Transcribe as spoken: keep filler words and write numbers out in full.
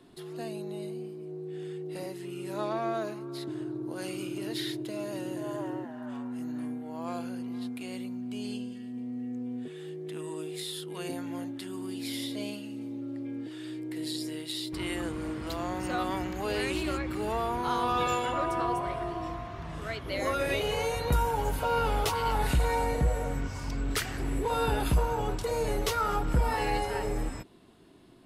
Explain it. Heavy hearts weigh a step, and the water's getting deep. Do we swim or do we sink? Cause there's still a long, so, long way to go. Um, the hotel's like right there. We're in over our heads. We're holding our breath.